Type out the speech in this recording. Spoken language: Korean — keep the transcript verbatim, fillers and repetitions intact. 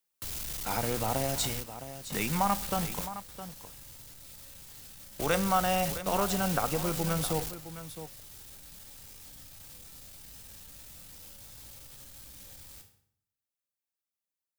나를 말아야지. 내 입만 아프다니까. 오랜만에 떨어지는 낙엽을 보면서